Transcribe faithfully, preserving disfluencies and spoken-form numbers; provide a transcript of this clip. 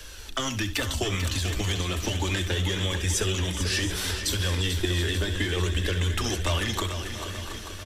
Un des quatre hommes qui se trouvaient dans la fourgonnette a également été sérieusement touché. Ce dernier a été évacué vers l'hôpital de Tours par hélicoptère.